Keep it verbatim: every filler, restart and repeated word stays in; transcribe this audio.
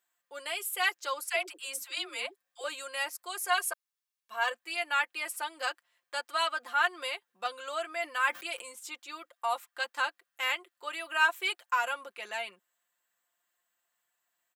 उन्नैस सए चौसठि ईस्वीमे ओ यूनेस्कोसँ भारतीय नाट्य सङ्घक तत्वावधानमे बङ्गलोरमे नाट्य institute of Kathak and choreographic आरम्भ कयलनि।